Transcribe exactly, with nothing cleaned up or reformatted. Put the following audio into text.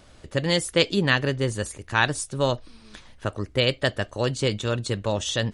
četrnaeste i nagrade za slikarstvo fakulteta takođe Đorđe Bošan